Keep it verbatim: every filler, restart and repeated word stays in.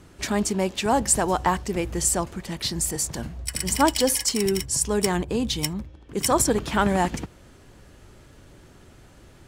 trying to make drugs that will activate this cell protection system. It's not just to slow down aging, it's also to counteract